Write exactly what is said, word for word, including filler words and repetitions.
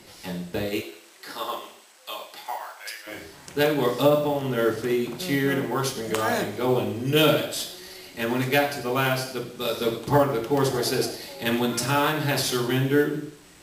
and they come apart. Amen. They were up on their feet, cheering and worshiping God and going nuts. And when it got to the last, the, the, the part of the chorus where it says, and when time has surrendered